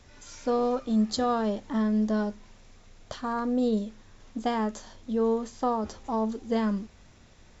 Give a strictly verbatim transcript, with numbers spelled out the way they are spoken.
so enjoy and tell me that you thought of them.